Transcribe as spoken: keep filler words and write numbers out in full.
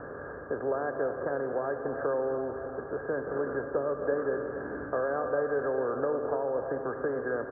There's lack of county-wide controls. It's essentially just updated or outdated or no policy procedure.